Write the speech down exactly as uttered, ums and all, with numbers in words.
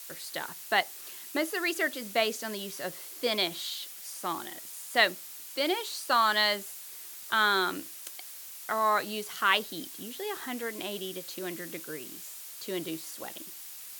or stuff. But most of the research is based on the use of Finnish saunas. So Finnish saunas um, are use high heat, usually one hundred eighty to two hundred degrees, to induce sweating.